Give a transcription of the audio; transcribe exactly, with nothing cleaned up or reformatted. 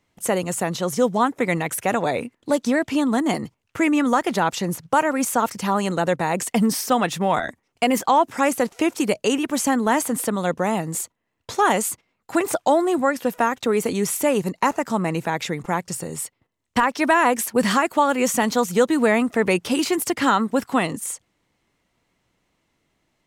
Setting essentials you'll want for your next getaway, like European linen, premium luggage options, buttery soft Italian leather bags, and so much more. And is all priced at fifty to eighty percent less than similar brands. Plus, Quince only works with factories that use safe and ethical manufacturing practices. Pack your bags with high-quality essentials you'll be wearing for vacations to come with Quince.